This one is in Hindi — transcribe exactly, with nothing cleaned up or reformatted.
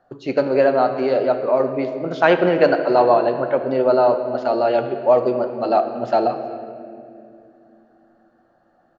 चिकन वगैरह में आती है या फिर और भी मतलब शाही पनीर के अन अलावा लाइक मटर पनीर वाला मसाला या फिर और कोई म मला मसाला?